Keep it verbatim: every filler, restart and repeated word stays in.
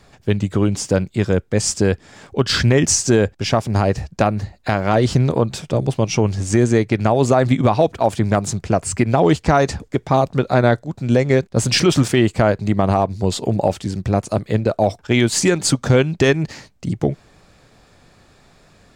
wenn die Grüns dann ihre beste und schnellste Beschaffenheit dann erreichen. Und da muss man schon sehr, sehr genau sein, wie überhaupt auf dem ganzen Platz. Genauigkeit gepaart mit einer guten Länge, das sind Schlüsselfähigkeiten, die man haben muss, um auf diesem Platz am Ende auch reüssieren zu können, denn die Punkte